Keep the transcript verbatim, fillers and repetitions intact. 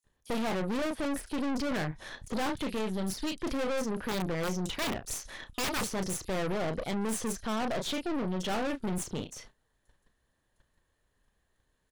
They had a real Thanksgiving dinner. The doctor gave them sweet potatoes and cranberries and turnips. Father sent a spare rib, and Missus Cobb a chicken and a jar of mincemeat.